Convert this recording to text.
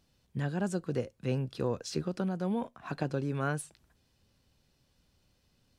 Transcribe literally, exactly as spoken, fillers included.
ながら族で勉強、仕事などもはかどります。